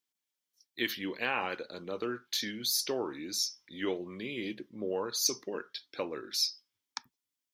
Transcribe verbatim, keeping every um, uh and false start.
If you add another two stories, you'll need more support pillars.